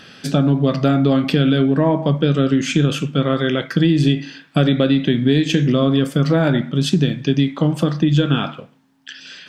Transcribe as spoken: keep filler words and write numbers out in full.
Stanno guardando anche all'Europa per riuscire a superare la crisi, ha ribadito invece Gloria Ferrari, presidente di Confartigianato.